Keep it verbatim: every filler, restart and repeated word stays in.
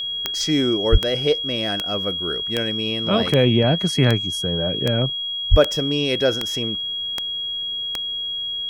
two or the hitman of a group. You know what I mean? Like, okay, yeah, I can see how you say that. Yeah, but to me, it doesn't seem